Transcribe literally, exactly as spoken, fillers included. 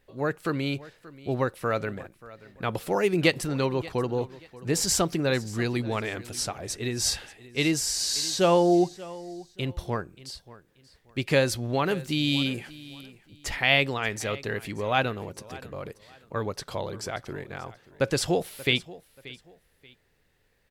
work for me will work for other men. Now, before I even get into the notable quotable, this is something that I really want to emphasize. It is, it is so important because one of the taglines out there, if you will, I don't know what to think about it or what to call it exactly right now, but this whole fake